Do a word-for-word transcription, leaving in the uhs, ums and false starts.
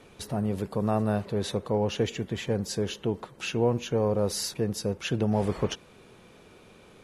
Zostanie wykonane, to jest około sześć tysięcy sztuk przyłączy oraz pięćset przydomowych oczek.